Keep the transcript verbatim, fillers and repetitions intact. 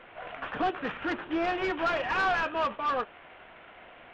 Cut the Christianity right out of that motherfucker!